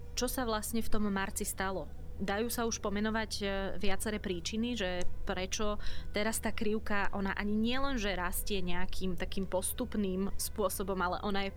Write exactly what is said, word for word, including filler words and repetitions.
Čo sa vlastne v tom marci stalo? Dajú sa už pomenovať viaceré príčiny, že prečo teraz tá krivka, ona ani nie len, že rastie nejakým takým postupným spôsobom, ale ona je